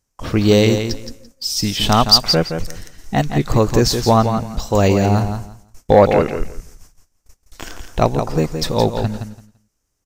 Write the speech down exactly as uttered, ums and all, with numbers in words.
create C sharp script, and we call this one player border. Double click to open.